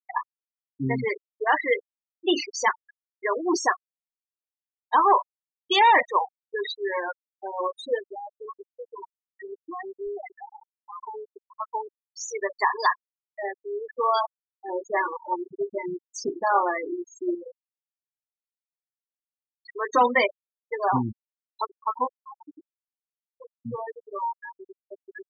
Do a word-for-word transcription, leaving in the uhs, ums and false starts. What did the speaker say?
对吧？嗯、但是主要是历史像、人物像。然后第二种就是呃，我去的时候就是这种跟什么音乐的，然后画风系的展览，呃，比如说呃，像我们之前请到了一些什么装备，这个航航空，说这个这个